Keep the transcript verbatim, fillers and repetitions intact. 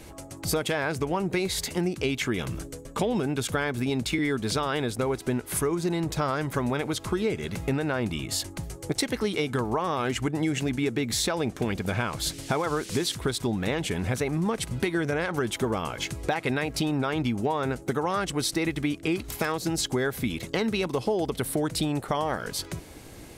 such as the one based in the atrium. Coleman describes the interior design as though it's been frozen in time from when it was created in the nineties. Typically, a garage wouldn't usually be a big selling point of the house. However, this Crystal Mansion has a much bigger than average garage. Back in nineteen ninety-one, the garage was stated to be eight thousand square feet and be able to hold up to fourteen cars.